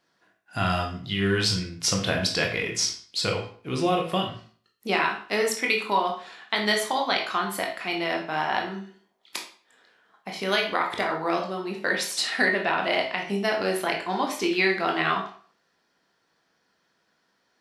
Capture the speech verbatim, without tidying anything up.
um, years and sometimes decades. So it was a lot of fun. Yeah, it was pretty cool. And this whole like concept kind of, um, I feel like rocked our world when we first heard about it. I think that was like almost a year ago now.